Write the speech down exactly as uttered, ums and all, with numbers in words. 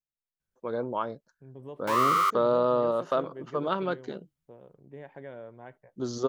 في مجال معين. بالظبط، فاهمني؟ ف... ممكن بالظبط مجال ف... سوفت وير بيديله كل فمهما كان يوم، فدي حاجة معاك يعني. بالظبط